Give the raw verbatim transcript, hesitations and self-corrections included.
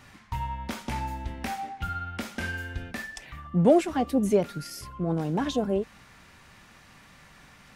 Bonjour à toutes et à tous, mon nom est Marjorie.